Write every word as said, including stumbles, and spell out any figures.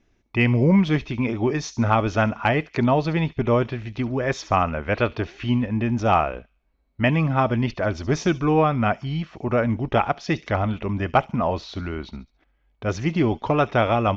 Dem ruhmsüchtigen Egoisten habe sein Eid genauso wenig bedeutet wie die U S-Fahne, wetterte Fien in den Saal. Manning habe nicht als Whistleblower, naiv oder in guter Absicht gehandelt, um Debatten auszulösen. Das Video kollateraler